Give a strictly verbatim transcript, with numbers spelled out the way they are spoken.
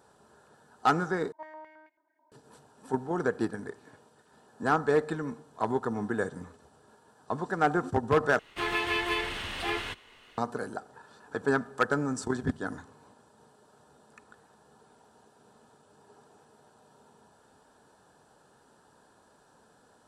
അന്നത് ഫുട്ബോൾ തട്ടിയിട്ടുണ്ട്. ഞാൻ ബാക്കിലും അബൂക്ക മുമ്പിലായിരുന്നു. അബൂക്ക നല്ലൊരു ഫുട്ബോൾ പ്ലെയർ മാത്രമല്ല, ഇപ്പം ഞാൻ പെട്ടെന്ന് സൂചിപ്പിക്കുകയാണ്.